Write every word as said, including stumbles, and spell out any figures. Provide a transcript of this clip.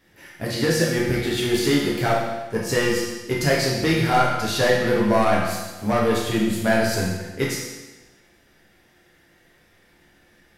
And she just sent me a picture. She received a cup that says, "It takes a big heart to shape little minds," from one of her students, Madison. It's